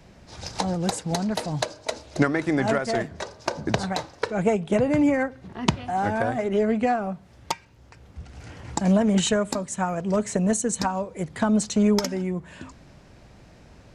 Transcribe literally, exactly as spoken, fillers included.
Oh, it looks wonderful. No, making the dressing. Okay. It's... All right. Okay, get it in here. Okay. All okay. right, here we go. And let me show folks how it looks. And this is how it comes to you, whether you